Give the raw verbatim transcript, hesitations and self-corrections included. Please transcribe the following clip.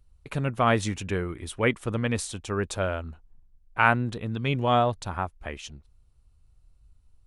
I can advise you to do is wait for the minister to return, and in the meanwhile to have patience.